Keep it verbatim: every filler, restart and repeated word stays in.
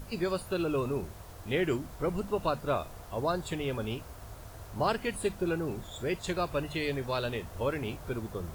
ఈ వ్యవస్థలలోనూ నేడు ప్రభుత్వ పాత్ర అవాంఛనీయమని, మార్కెట్ శక్తులను స్వేచ్ఛగా పనిచేయనివ్వాలనే ధోరణి పెరుగుతోంది.